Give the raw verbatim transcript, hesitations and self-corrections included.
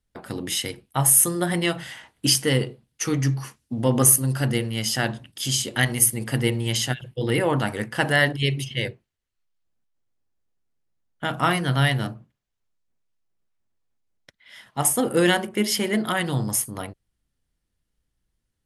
alakalı bir şey. Aslında hani o işte çocuk babasının kaderini yaşar, kişi annesinin kaderini yaşar olayı oradan geliyor. Kader diye bir şey yok. Ha, aynen aynen. Aslında öğrendikleri şeylerin aynı olmasından.